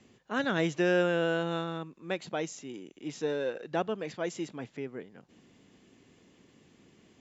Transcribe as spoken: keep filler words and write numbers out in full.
Ah no, it's the McSpicy. It's a double McSpicy is my favourite, you know.